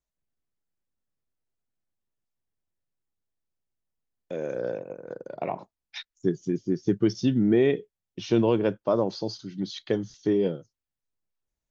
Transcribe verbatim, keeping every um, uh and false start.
Euh, alors, c'est c'est- c'est- c'est possible, mais je ne regrette pas dans le sens où je me suis quand même fait, euh,